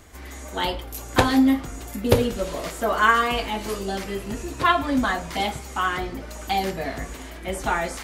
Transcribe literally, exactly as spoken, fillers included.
like unbelievable. So I absolutely love this. This is probably my best find ever as far as